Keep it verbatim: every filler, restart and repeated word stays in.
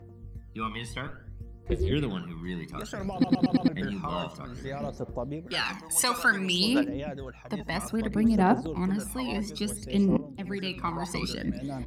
You want me to start? Because you're the one who really talks and you love talking. Yeah, so for me, the best way to bring it up, honestly, is just in everyday conversation.